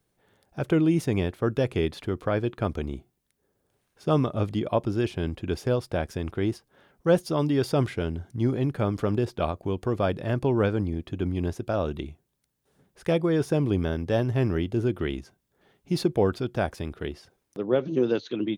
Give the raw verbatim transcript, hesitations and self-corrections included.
after leasing it for decades to a private company. Some of the opposition to the sales tax increase rests on the assumption new income from this dock will provide ample revenue to the municipality. Skagway Assemblyman Dan Henry disagrees. He supports a tax increase. The revenue that's going to be